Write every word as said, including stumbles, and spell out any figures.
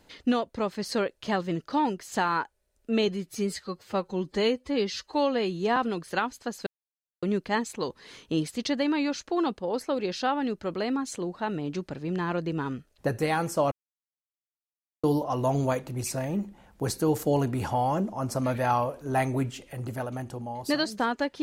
No profesor Kelvin Kong sa Medicinskog fakulteta i škole javnog zdravstva u Newcastle ističe da ima još puno posla u rješavanju problema sluha među prvim narodima. The downside is still a long wait to be seen. We're still falling behind on some of our language and developmental milestones. Nedostatak